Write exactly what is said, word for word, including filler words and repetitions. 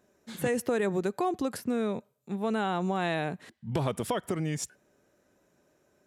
Ця історія буде комплексною, вона має... багатофакторність.